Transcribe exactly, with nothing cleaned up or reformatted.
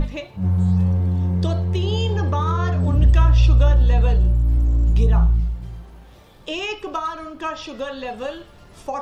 थे तो तीन बार उनका शुगर लेवल गिरा। एक बार उनका शुगर लेवल